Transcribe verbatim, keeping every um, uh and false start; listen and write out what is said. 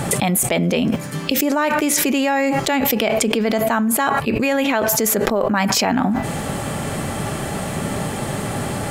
and spending. If you like this video, don't forget to give it a thumbs up. It really helps to support my channel.